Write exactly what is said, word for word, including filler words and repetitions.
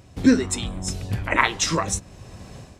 abilities, and I trust